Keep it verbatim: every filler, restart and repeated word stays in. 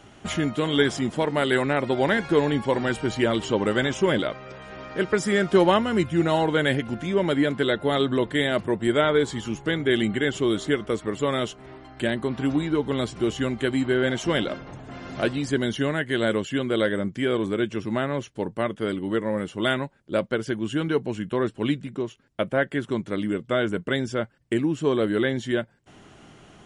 Washington, les informa Leonardo Bonet con un informe especial sobre Venezuela. El presidente Obama emitió una orden ejecutiva mediante la cual bloquea propiedades y suspende el ingreso de ciertas personas que han contribuido con la situación que vive Venezuela. Allí se menciona que la erosión de la garantía de los derechos humanos por parte del gobierno venezolano, la persecución de opositores políticos, ataques contra libertades de prensa, el uso de la violencia